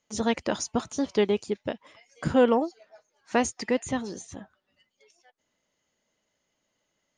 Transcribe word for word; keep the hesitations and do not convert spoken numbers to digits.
Directeur sportif de l'équipe Crelan Vastgoedservice.